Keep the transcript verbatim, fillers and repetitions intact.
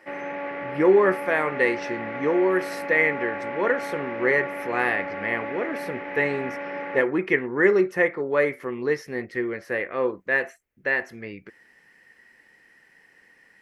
your foundation, your standards. What are some red flags, man? What are some things that we can really take away from listening to and say, oh, that's that's me?